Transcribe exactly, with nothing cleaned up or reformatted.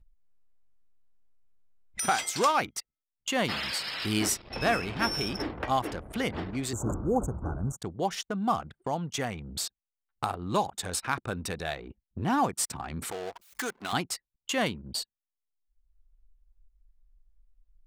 That's right. James is very happy after Flynn uses his water cannons to wash the mud from James. A lot has happened today. Now it's time for Good Night, James.